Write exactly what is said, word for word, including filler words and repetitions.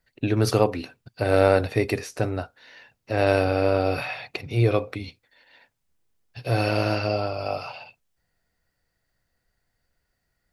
لمس غبل. آه انا فاكر، استنى. آه كان ايه يا ربي؟ آه